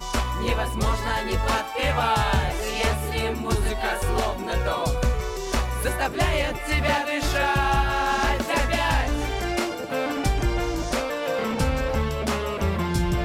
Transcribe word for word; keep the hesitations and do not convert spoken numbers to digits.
Невозможно не подпевать, если музыка словно ток заставляет тебя дышать опять.